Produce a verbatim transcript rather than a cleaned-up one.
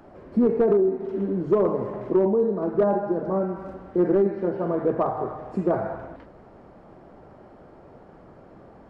fiecare zonă, români, maghiari, germani, evrei și așa mai departe, țigani.